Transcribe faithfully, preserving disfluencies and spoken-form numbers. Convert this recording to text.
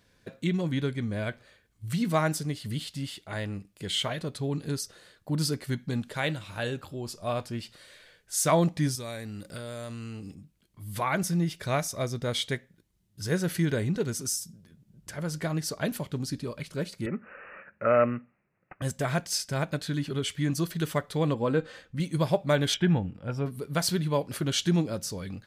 immer wieder gemerkt, wie wahnsinnig wichtig ein gescheiter Ton ist. Gutes Equipment, kein Hall großartig, Sounddesign, ähm, wahnsinnig krass. Also da steckt sehr, sehr viel dahinter. Das ist teilweise gar nicht so einfach, da muss ich dir auch echt recht geben. Ähm, also da hat, da hat natürlich oder spielen so viele Faktoren eine Rolle, wie überhaupt mal eine Stimmung. Also was will ich überhaupt für eine Stimmung erzeugen?